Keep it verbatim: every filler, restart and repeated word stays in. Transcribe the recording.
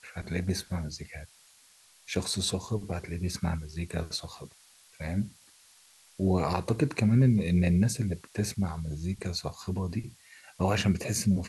فهتلاقيه بيسمع مزيكا هادية. شخص صاخب هتلاقيه بيسمع مزيكا صاخبة. فاهم؟ واعتقد كمان ان ان الناس اللي بتسمع مزيكا صاخبة دي، او عشان بتحس انه